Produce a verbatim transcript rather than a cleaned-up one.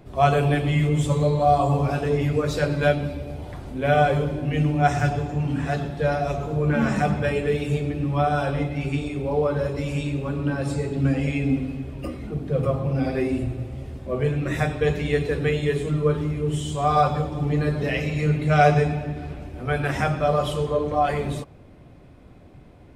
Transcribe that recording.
قال النبي صلى الله عليه وسلم: لا يؤمن أحدكم حتى أكون أحب إليه من والده وولده والناس أجمعين. متفق عليه. وبالمحبة يتميز الولي الصادق من الدعي الكاذب. فمن أحب رسول الله